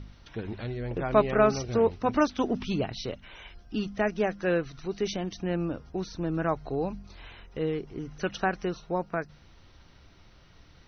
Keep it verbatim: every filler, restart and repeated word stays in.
Ani rękami, po, prostu, ani po prostu upija się. I tak jak w dwa tysiące ósmym roku co czwarty chłopak